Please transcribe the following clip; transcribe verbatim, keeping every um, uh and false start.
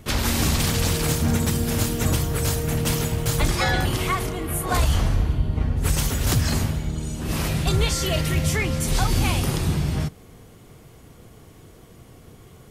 An enemy has been slain. Initiate retreat. Okay.